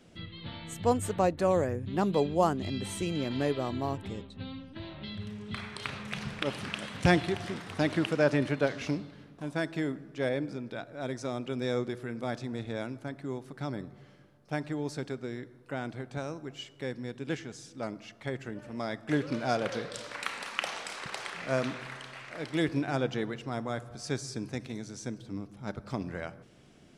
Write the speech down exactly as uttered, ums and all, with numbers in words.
Sponsored by Doro, number one in the senior mobile market. Well, thank you, thank you for that introduction, and thank you, James and Alexander and the Oldie, for inviting me here, and thank you all for coming. Thank you also to the Grand Hotel, which gave me a delicious lunch catering for my gluten allergy. Um, a gluten allergy which my wife persists in thinking is a symptom of hypochondria.